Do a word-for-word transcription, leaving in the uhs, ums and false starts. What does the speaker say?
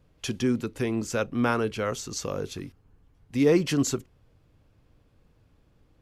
to do the things that manage our society. The agents of